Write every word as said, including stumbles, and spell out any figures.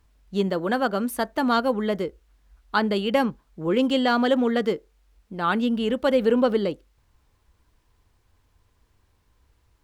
இந்த உணவகம் சத்தமாக உள்ளது, அந்த இடம் ஒழுங்கில்லாமலும் உள்ளது, நான் இங்கு இருப்பதை விரும்பவில்லை.